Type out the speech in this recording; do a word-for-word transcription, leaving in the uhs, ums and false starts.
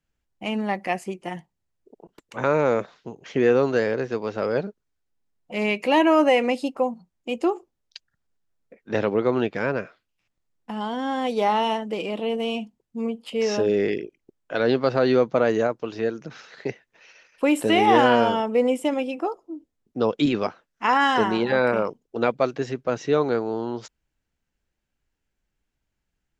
en la casita. Ah, ¿y de dónde eres? ¿Se puede saber? Eh, claro, de México. ¿Y tú? De República Dominicana. Ah, ya, de R D. Muy chido. Sí, el año pasado yo iba para allá, por cierto. ¿Fuiste Tenía, a... ¿Viniste a México? no, iba. Ah, ok. Tenía una participación en un